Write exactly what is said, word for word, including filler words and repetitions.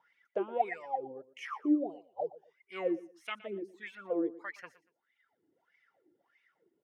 style or tool is something that Susan Lori Parks has